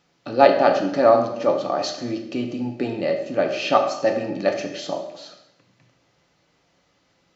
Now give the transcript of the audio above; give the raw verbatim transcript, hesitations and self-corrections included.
A light touch will cut off the jolts or excruciating pain that feel like sharp stabbing electric shocks.